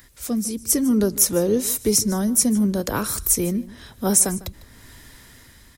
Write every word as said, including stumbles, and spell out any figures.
Von siebzehnhundertzwölf bis neunzehnhundertachtzehn war Sankt